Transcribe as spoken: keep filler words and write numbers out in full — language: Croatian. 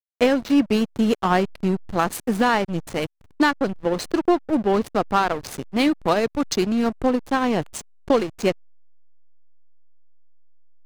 L G B T I Q plus zajednice, nakon dvostrukog ubojstva para u Sidneju koje je počinio policajac. Policija